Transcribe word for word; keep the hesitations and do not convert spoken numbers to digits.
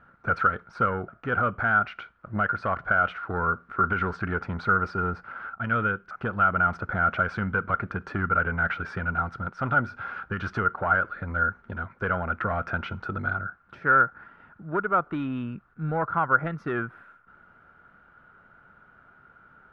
That's right. So GitHub patched, Microsoft patched for, for Visual Studio Team Services. I know that GitLab announced a patch. I assume Bitbucket did too, but I didn't actually see an announcement. Sometimes they just do it quietly and they're, you know, they don't want to draw attention to the matter. Sure. What about the more comprehensive